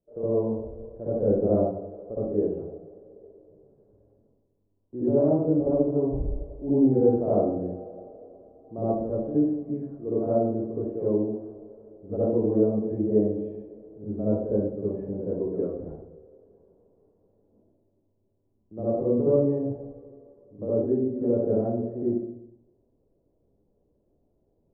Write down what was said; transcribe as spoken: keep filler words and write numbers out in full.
to katedra papieża. I zarazem bardzo uniwersalny. Matka wszystkich lokalnych kościołów zachowujących więź z następcą świętego Piotra. Na frontonie Bazyliki Laterańskiej